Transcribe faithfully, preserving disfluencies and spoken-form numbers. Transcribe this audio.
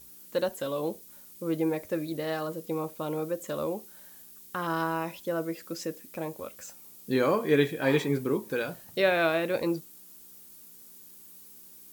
teda celou. Uvidím, jak to vyjde, ale zatím mám v plánu obět celou. A chtěla bych zkusit Crankworks. Jo? Jedeš, a jedeš Innsbruck teda? Jo, jo, jedu Innsbruck.